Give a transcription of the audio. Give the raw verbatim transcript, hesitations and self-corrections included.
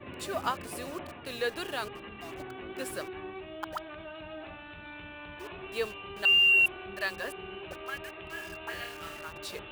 چھُ اکھ زیوٗٹھ تہٕ لیوٚدُر رنٛگُک قٕسم یِم رنٛگس مدد منٛز بیان آسان چھِ۔